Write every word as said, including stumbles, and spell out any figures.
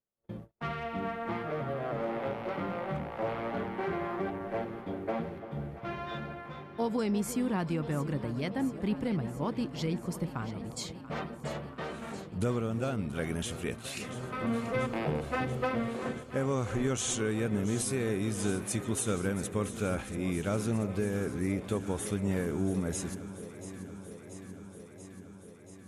Ovu emisiju Radio Beograda jedan priprema i vodi Željko Stefanović. Dobar vam dan, dragi naši prijatelji. Evo još jedna emisija iz ciklusa Vreme sporta i razonode, i to poslednje u mesecu